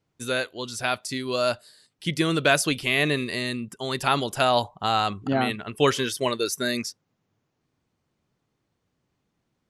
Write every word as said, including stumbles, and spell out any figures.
that we'll just have to uh, keep doing the best we can, and, and only time will tell. Um, yeah. I mean, unfortunately, just one of those things.